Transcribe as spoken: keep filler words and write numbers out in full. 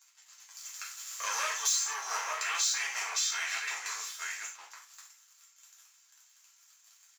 Ларгус Фургон. Плюсы и минусы. Ютуб.